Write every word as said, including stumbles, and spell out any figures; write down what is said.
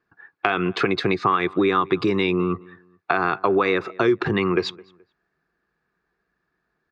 um, twenty twenty-five, we are beginning uh, a way of opening this